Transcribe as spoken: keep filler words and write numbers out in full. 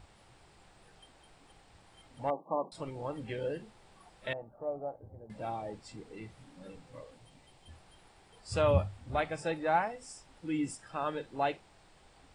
Mark Top twenty-one, good. And Krogan is going to die to a flamethrower. So, like I said, guys, please comment, like,